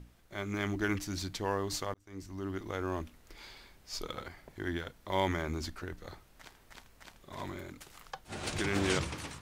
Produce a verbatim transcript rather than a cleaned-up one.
and then we'll get into the tutorial side of things a little bit later on. So here we go. Oh man, there's a creeper. Oh man, get in here.